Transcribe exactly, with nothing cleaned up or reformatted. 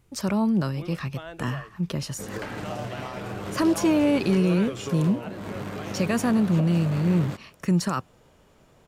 처럼 너에게 가겠다 함께 하셨어요. 삼칠일일 님, 제가 사는 동네에는 근처 앞